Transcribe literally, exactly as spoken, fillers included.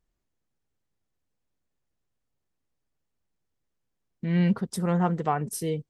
음, 그치. 그런 사람들 많지.